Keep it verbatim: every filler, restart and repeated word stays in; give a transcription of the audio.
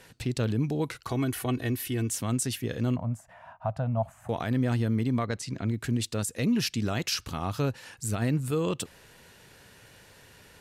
Peter Limburg, kommend von N vierundzwanzig. Wir erinnern uns, hatte noch vor einem Jahr hier im Medienmagazin angekündigt, dass Englisch die Leitsprache sein wird.